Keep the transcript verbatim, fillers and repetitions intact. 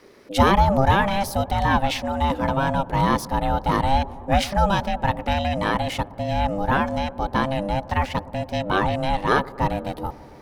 જ્યારે મુરાણે સૂતેલા વિષ્ણુને હણવાનો પ્રયાસ કર્યો ત્યારે વિષ્ણુમાંથી પ્રગટેલી નારી શક્તિએ મુરાણને પોતાની નેત્ર શક્તિથી બાળીને રાખ કરી દીધો.